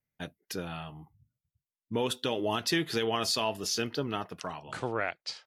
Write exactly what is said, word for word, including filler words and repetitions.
At um, most don't want to because they want to solve the symptom, not the problem. Correct.